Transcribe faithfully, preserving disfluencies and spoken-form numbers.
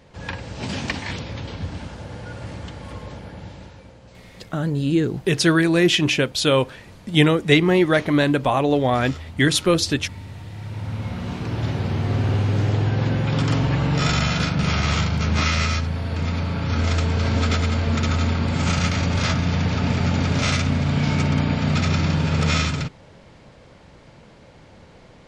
On you. It's a relationship. So, you know, they may recommend a bottle of wine. You're supposed to... Tr-